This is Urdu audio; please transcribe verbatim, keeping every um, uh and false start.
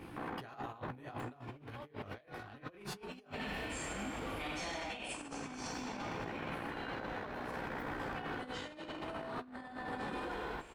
کیا آپ نے اپنا منہ ڈھکے بغیر کھانے پر ہی چھین لیا؟